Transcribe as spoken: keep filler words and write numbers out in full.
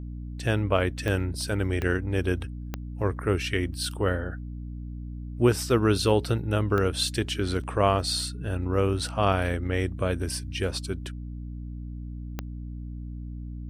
ten by ten centimeter knitted or crocheted square, with the resultant number of stitches across and rows high made by the suggested tool.